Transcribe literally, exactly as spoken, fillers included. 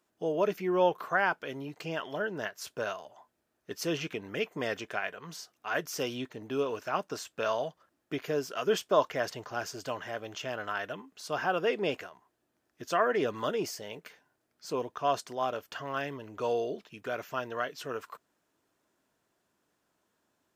Well, what if you roll crap and you can't learn that spell? It says you can make magic items. I'd say you can do it without the spell, because other spellcasting classes don't have enchant an item, so how do they make them? It's already a money sink, so it'll cost a lot of time and gold. You've got to find the right sort of